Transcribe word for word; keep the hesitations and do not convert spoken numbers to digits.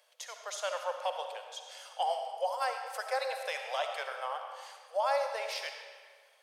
two percent of Republicans on why, forgetting if they like it or not, why they should